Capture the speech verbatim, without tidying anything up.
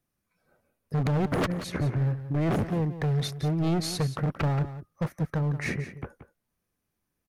The Whiteface River briefly enters the east central part of the township.